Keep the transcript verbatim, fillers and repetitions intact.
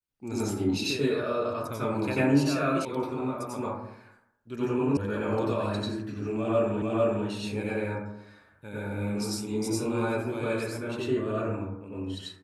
Nasıl diyeyim, işe a atama, kendi işe iş ortamına atama durumunun, hani, orada acil bir durum var mı, var mı, işine yarayan, eee, nasıl diyeyim, insanın hayatını kolaylaştıran bir şey var mı onun için?